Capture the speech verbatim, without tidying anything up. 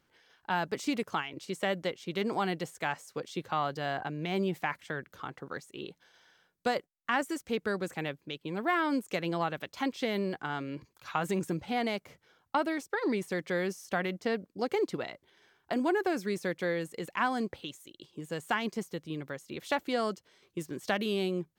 Uh, but she declined. She said that she didn't want to discuss what she called a, a manufactured controversy. But as this paper was kind of making the rounds, getting a lot of attention, um, causing some panic, other sperm researchers started to look into it. And one of those researchers is Alan Pacey. He's a scientist at the University of Sheffield. He's been studying